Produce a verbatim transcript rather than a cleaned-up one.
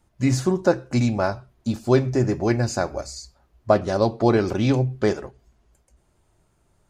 Disfruta clima y fuente de buenas aguas, bañado por el río Pedro.